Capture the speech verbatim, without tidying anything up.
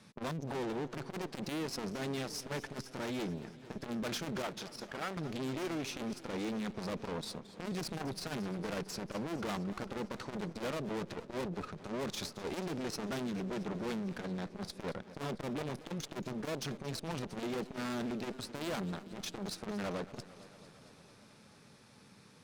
Вам в голову приходит идея создания Slack-настроения. Это небольшой гаджет с экраном, генерирующий настроение по запросу. Люди смогут сами выбирать цветовую гамму, которая подходит для работы, отдыха, творчества или для создания любой другой уникальной атмосферы. Но проблема в том, что этот гаджет не сможет влиять на людей постоянно, ведь чтобы сформировать